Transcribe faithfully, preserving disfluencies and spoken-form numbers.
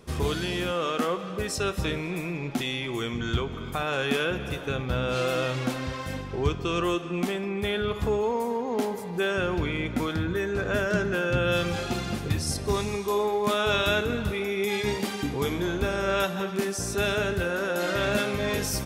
ادخل يا رب سفينتي واملك حياتي تمام، واطرد مني الخوف داوي كل الآلام. اسكن جوا قلبي واملاه بالسلام.